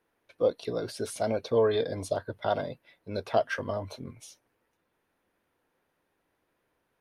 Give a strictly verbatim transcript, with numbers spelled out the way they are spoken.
Tuberculosis Sanatoria in Zakopane in the Tatra Mountains.